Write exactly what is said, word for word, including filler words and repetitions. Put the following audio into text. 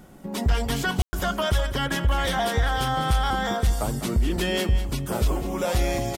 Tangi shapusa pale kadipa ya ya. Tango nime, karobula ye.